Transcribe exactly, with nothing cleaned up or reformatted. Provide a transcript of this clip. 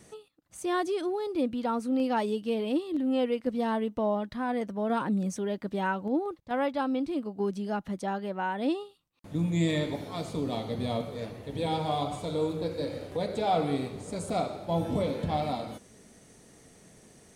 ဆရာကြီးဦးဝင်းတင်ပြည်ထောင်စုနေ့ကရေးခဲ့တဲ့လူငယ်တွေကဗျာတွေပေါ်ထားတဲ့သဘောထားအမြင်ဆိုတဲ့ကဗျာကိုဒါရိုက်တာမင်းထင်ကိုကိုကြီးကဖတ်ကြားခဲ့ပါတယ်လူငယ်ဘဝဆိုတာကြပြပဲကြပြဟာစလုံးတက်တက်ဝက်ကြတွေဆက်ဆက်ပေါက်ဖွဲ့ထားတာ